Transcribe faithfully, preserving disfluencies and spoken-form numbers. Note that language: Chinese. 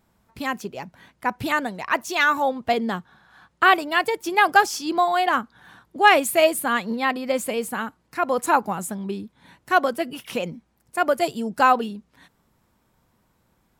拼一粒，甲拼两粒，啊，真方便啊！啊，另外这真有够时髦的啦！我会洗衫圆啊，你咧洗衫，较无臭汗酸味，较无这个咸，较无这油膏味。